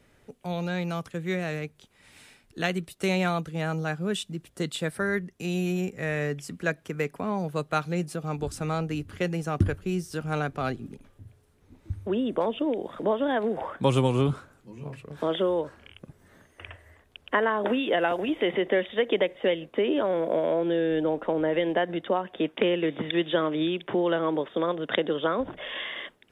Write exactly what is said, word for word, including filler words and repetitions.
On a une entrevue avec la députée Andréane Larouche, députée de Shefford et euh, du Bloc québécois. On va parler du remboursement des prêts des entreprises durant la pandémie. Oui, bonjour. Bonjour à vous. Bonjour, bonjour. Bonjour. Bonjour. Alors oui, alors oui, c'est, c'est un sujet qui est d'actualité. On, on a, donc on avait une date butoir qui était le dix-huit janvier pour le remboursement du prêt d'urgence.